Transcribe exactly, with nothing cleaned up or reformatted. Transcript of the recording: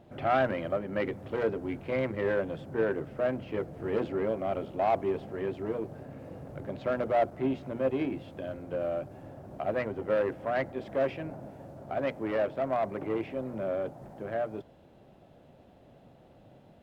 Timing, and let me make it clear that we came here in a spirit of friendship for Israel, not as lobbyists for Israel, a concern about peace in the Mideast. And uh, I think it was a very frank discussion. I think we have some obligation uh, to have this